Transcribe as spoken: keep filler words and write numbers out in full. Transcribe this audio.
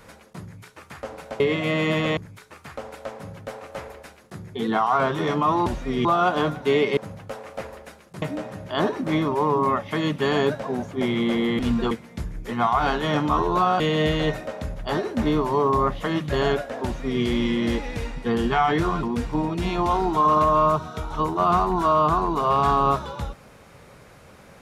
العالم في الله أبدأ قلبي وحدك وفي العالم الله قلبي وحدك وفي دل عيون وكوني والله الله الله الله